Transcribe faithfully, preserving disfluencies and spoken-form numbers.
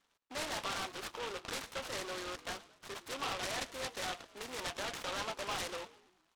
Meeleparandus kuulub kristlase elu juurde, sest Jumala järgija teab, milline peaks olema tema elu.